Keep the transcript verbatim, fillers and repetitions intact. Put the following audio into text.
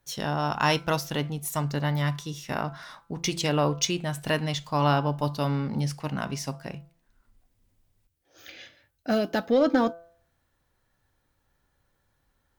aj prostredníctvom teda nejakých učiteľov, či na strednej škole, alebo potom neskôr na vysokej? Tá pôvodná